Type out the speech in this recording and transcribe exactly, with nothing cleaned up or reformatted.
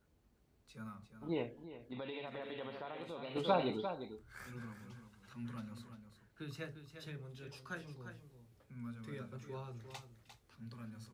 Ciana. Iya, dibandingin H P-H P zaman sekarang itu kayak susah gitu. susah gitu. 이러더라고요. 당돌한 녀석. 그 제가 제일 먼저 축하해 준 거. 음, 맞아, 되게 약간 좋아하는. 당돌한 녀석.